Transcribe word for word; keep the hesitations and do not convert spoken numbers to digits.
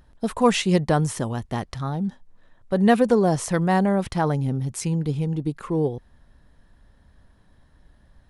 Of course she had done so at that time, but nevertheless her manner of telling him had seemed to him to be cruel.